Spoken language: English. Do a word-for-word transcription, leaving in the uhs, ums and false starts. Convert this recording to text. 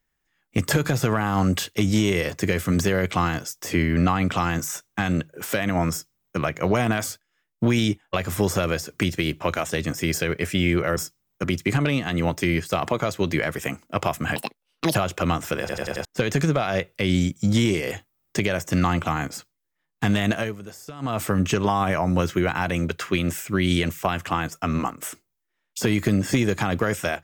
It took us around a year to go from zero clients to nine clients. And for anyone's like awareness, we like a full service B two B podcast agency. So if you are a B two B company and you want to start a podcast, we'll do everything apart from hosting. We charge per month for this. So it took us about a, a year to get us to nine clients. And then over the summer from July onwards, we were adding between three and five clients a month. So you can see the kind of growth there.